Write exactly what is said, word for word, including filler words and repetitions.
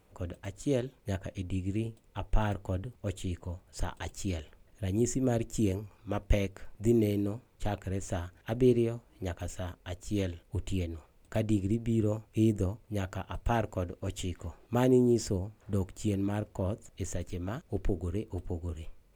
kod achiel nyaka e digri apar kod ochiko saa achiel. Ranyisi mar chieng' mapek dhi neno chakre saa abiriyo nyaka saa achiel otieno, ka digri biro idho nyaka apar kod ochiko. Mani nyiso dok chien mar koth e seche ma opogore opogore.